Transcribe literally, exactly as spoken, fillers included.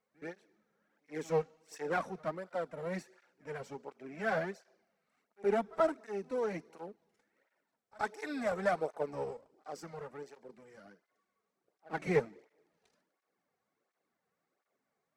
¿ves? Y eso se da justamente a través de las oportunidades. Pero aparte de todo esto, ¿a quién le hablamos cuando hacemos referencia a oportunidades? ¿A quién?